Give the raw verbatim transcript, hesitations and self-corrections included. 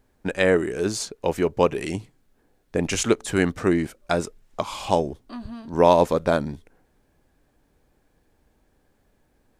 areas of your body, then just look to improve as a whole, mm-hmm. rather than